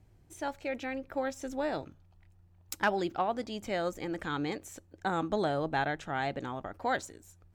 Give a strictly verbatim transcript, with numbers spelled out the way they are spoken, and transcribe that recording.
self-care journey course as well. I will leave all the details in the comments um, below about our tribe and all of our courses.